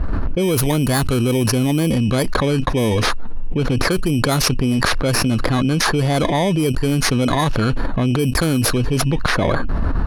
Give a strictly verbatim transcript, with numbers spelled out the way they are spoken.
There was one dapper little gentleman in bright-colored clothes, with a chirping, gossiping expression of countenance, who had all the appearance of an author on good terms with his bookseller.